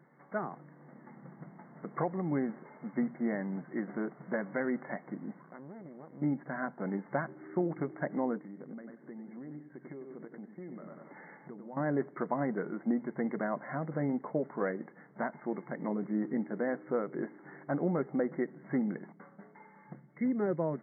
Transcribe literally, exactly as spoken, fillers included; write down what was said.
Start. The problem with V P Ns is that they're very techy. And really what needs to happen is that sort of technology that makes things really secure for the consumer. The wireless providers need to think about how do they incorporate that sort of technology into their service and almost make it seamless. T-Mobile